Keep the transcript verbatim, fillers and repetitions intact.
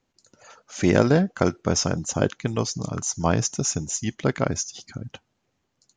Fehrle galt bei seinen Zeitgenossen als Meister sensibler Geistigkeit.